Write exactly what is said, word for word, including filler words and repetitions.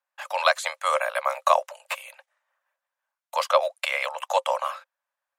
kun läksin pyöräilemään kaupunkiin. Koska ukki ei ollut kotona,